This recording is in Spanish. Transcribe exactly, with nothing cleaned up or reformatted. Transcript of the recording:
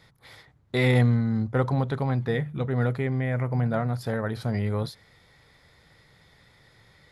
Em, pero como te comenté, lo primero que me recomendaron hacer varios amigos